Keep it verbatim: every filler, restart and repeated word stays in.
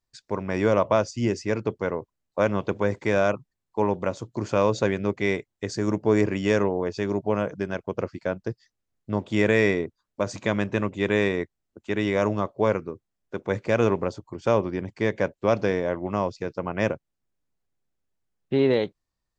por medio de la paz, sí, es cierto, pero bueno, no te puedes quedar con los brazos cruzados sabiendo que ese grupo guerrillero o ese grupo na- de narcotraficantes no quiere, básicamente no quiere, no quiere llegar a un acuerdo. Te puedes quedar de los brazos cruzados, tú tienes que, que actuar de alguna o cierta manera. Sí, de hecho.